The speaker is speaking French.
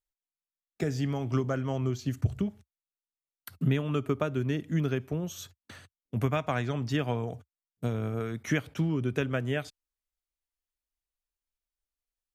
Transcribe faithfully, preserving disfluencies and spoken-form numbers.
quasiment globalement nocive pour tout, mais on ne peut pas donner une réponse. On ne peut pas, par exemple, dire euh, euh, cuire tout de telle manière.